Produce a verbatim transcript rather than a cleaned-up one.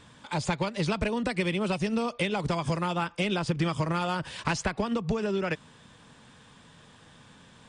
¿Hasta cuándo? Es la pregunta que venimos haciendo en la octava jornada, en la séptima jornada. ¿Hasta cuándo puede durar?